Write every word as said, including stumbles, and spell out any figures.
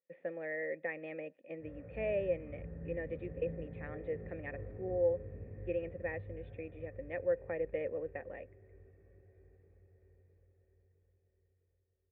a similar dynamic in the U K? And, you know, did you face any challenges coming out of school, getting into the fashion industry? Did you have to network quite a bit? What was that like?